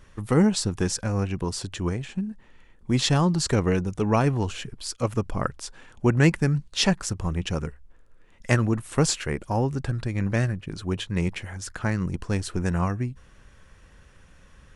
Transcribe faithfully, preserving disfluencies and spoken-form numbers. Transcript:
reverse of this eligible situation, we shall discover that the rivalships of the parts would make them checks upon each other, and would frustrate all of the tempting advantages which nature has kindly placed within our reach.